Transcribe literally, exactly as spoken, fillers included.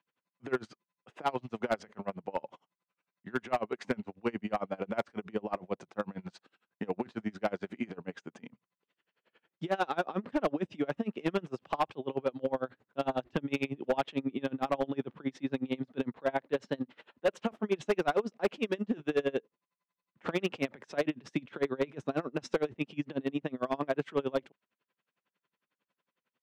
there's thousands of guys that can run the ball. Your job extends way beyond that, and that's going to be a lot of what determines, you know, which of these guys, if either, makes the team. Yeah, I, I'm kind of with you. I think Emmons has popped a little bit more uh, to me watching, you know, not only the preseason games but in practice, and that's tough for me to say because I was I came into the training camp excited to see Trey Ragas, and I don't necessarily think he's done anything wrong. I just really liked